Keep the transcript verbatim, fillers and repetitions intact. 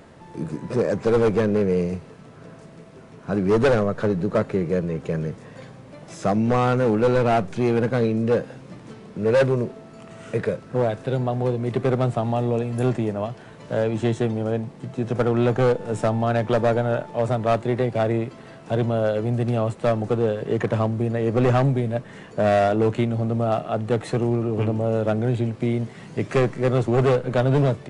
ඇත්තටම කියන්නේ මේ හරි වේදනාවක් හරි දුකක් කියන්නේ කියන්නේ සම්මාන උළෙල රාත්‍රිය වෙනකන් ඉන්න නොලැබුණු එක. ඔව් ඇත්තටම මම මොකද මීට පෙර මම සම්මාන වල ඉඳලා තියෙනවා. විශේෂයෙන් මේ චිත්‍රපට උළෙලක සම්මානයක් ලබා ගන්න අවසන් රාත්‍රියට ඒක හරි හරිම වින්දනීය අවස්ථාවක්. මොකද ඒකට හම්බ වෙන ඒ වෙලේ හම්බ වෙන ලෝකේ ඉන්න හොඳම අධ්‍යක්ෂකවරු හොඳම රංගන ශිල්පීන් එක කරන සුවද ගණදුනක්